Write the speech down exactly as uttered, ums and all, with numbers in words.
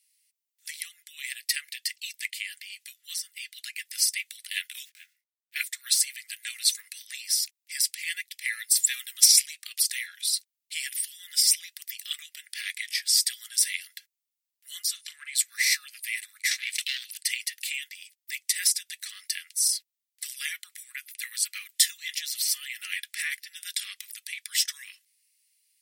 The young boy had attempted to eat the candy, but wasn't able to get the stapled end open. After receiving the notice from police, his panicked parents found him asleep upstairs. He had fallen asleep with the unopened package still in his hand. Once authorities were sure that they had retrieved all of the tainted candy, they tested the contents. The lab reported that there was about two inches of cyanide packed into the top of the paper straw.